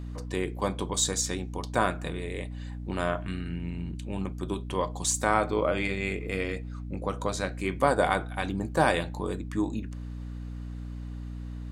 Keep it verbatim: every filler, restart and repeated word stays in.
te, quanto possa essere importante avere una, um, un prodotto accostato, avere eh, un qualcosa che vada ad alimentare ancora di più il